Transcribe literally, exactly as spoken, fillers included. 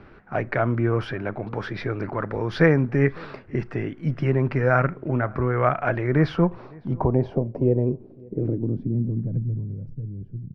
hay cambios en la composición del cuerpo docente, este, y tienen que dar una prueba al egreso y con eso obtienen el reconocimiento del carácter universitario de su título.